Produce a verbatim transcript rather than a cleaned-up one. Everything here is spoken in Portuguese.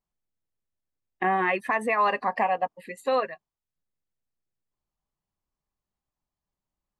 Ah, e fazer a hora com a cara da professora?